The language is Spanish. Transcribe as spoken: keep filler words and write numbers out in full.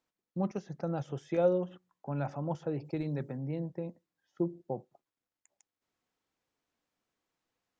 Muchos están asociados con la famosa disquera independiente Sub Pop.